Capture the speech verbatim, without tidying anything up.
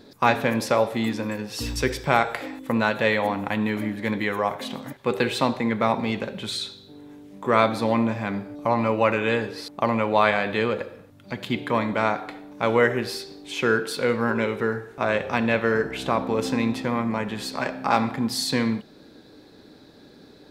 iPhone selfies and his six pack. From that day on, I knew he was gonna be a rock star. But there's something about me that just grabs onto him. I don't know what it is. I don't know why I do it. I keep going back. I wear his shirts over and over. I, I never stop listening to him. I just, I, I'm consumed.